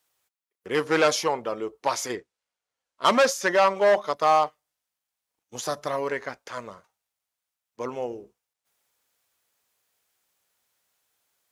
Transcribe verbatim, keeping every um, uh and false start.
révélation dans le passé. Ame segango kata Moussa Traoré katana. Bolmo